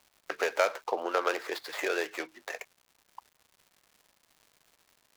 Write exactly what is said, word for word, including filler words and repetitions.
interpretat com una manifestació de Júpiter.